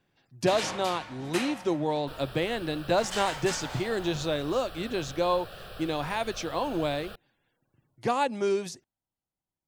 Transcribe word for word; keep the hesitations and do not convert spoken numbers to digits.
does not leave the world abandoned, does not disappear and just say, look, you just go, you know, have it your own way. God moves